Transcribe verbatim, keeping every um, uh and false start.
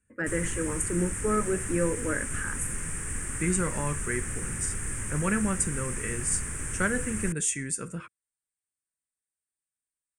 whether she wants to move forward with you or pass. These are all great points, and what I want to note is, try to think in the shoes of the